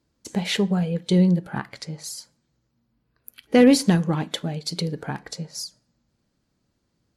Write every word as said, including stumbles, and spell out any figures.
special way of doing the practice. There is no right way to do the practice.